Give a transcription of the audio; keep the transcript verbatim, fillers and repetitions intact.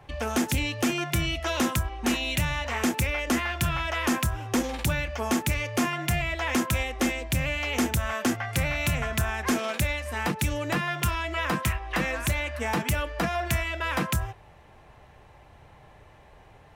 Chiquitico, mirada que enamora, un cuerpo que candela y que te quema, quema. Yo le saqué una moña, pensé que había un problema.